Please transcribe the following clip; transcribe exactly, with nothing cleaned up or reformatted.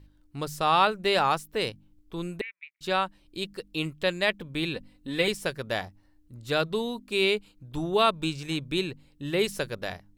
मसाल दे आस्तै, तुं'दे बिच्चा इक इंटरनैट्ट बिल्ल लेई सकदा ऐ, जदूं के दूआ बिजली बिल्ल लेई सकदा ऐ।